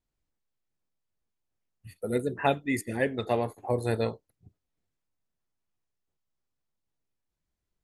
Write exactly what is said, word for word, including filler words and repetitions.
فلازم حد يساعدنا طبعا في الحوار زي ده.